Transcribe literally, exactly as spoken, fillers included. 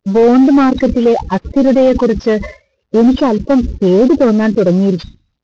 Bond മാർക്കറ്റിലെ അസ്ഥിരതയെക്കുറിച്ച് എനിക്ക് അല്പം പേടി തോന്നാൻ തുടങ്ങിയിരിക്കും.